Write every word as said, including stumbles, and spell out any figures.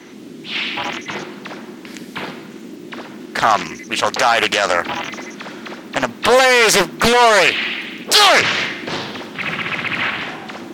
Come, we shall die together. In a blaze of glory! Die!